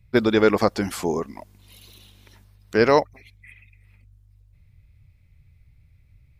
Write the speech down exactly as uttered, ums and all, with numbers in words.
credo di averlo fatto in forno. Però